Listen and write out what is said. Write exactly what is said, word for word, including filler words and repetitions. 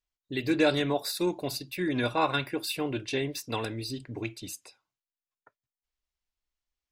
Les deux derniers morceaux constituent une rare incursion de James dans la musique bruitiste.